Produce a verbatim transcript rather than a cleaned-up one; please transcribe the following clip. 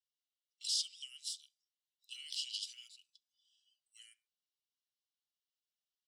a similar incident that actually just happened, where